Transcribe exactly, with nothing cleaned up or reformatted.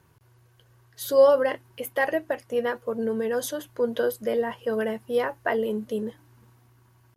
Su obra está repartida por numerosos puntos de la geografía palentina.